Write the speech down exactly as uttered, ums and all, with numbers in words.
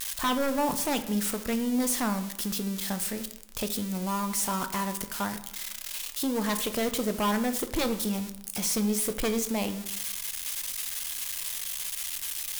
Pablo won't thank me for bringing this home, continued Humphrey, taking the long saw out of the cart. He will have to go to the bottom of the pit again as soon as the pit is made.